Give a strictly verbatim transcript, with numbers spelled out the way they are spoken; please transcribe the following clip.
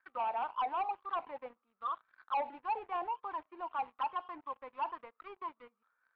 doarea, a lua măsura preventivă a obligării de a nu părăsi localitatea pentru o perioadă de treizeci de zile.